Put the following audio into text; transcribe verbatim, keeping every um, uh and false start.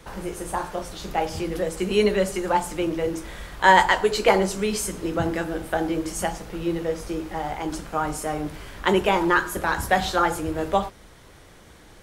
Because it's a South Gloucestershire-based university, the University of the West of England, uh, which again has recently won government funding to set up a university uh, enterprise zone. And again, that's about specialising in robotics.